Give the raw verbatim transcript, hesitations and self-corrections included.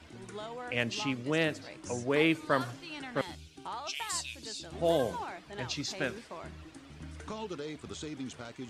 and she went away from, from home, and she spent. Call today for the savings package.